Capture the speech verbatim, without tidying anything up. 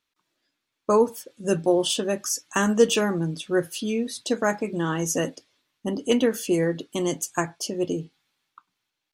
Both the Bolsheviks and the Germans refused to recognize it and interfered in its activity.